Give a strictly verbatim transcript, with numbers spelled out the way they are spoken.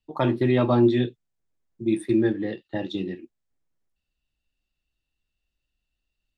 kaliteli yabancı bir filme bile tercih ederim.